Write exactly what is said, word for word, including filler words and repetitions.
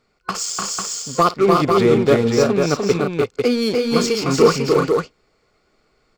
ꯑꯁ ꯕꯥꯠꯔꯨꯝꯒꯤ ꯗ꯭ꯔꯦꯟꯗ ꯁꯝ ꯅꯞꯄꯦ ꯑꯩ ꯃꯁꯤ ꯁꯦꯡꯗꯣꯛꯑꯣꯏ